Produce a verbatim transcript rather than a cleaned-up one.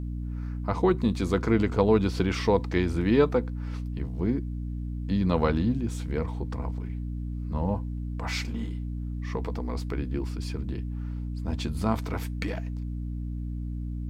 Охотники закрыли колодец решеткой из веток и, вы... и навалили сверху травы. Но пошли, шепотом распорядился Сергей. Значит, завтра в пять.